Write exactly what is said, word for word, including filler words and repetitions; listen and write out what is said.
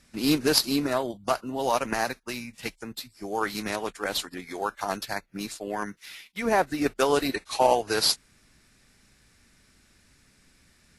The, this email button will automatically take them to your email address or to your Contact Me form. You have the ability to call this